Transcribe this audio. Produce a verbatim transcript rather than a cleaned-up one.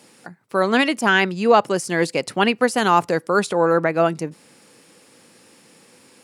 For a limited time, U Up listeners get twenty percent off their first order by going to